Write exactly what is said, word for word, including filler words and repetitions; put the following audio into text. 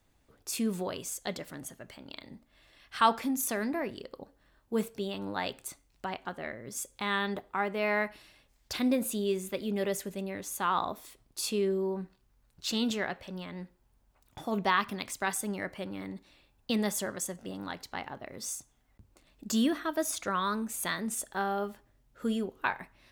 to voice a difference of opinion? How concerned are you with being liked by others? And are there tendencies that you notice within yourself to change your opinion, hold back in expressing your opinion in the service of being liked by others? Do you have a strong sense of who you are?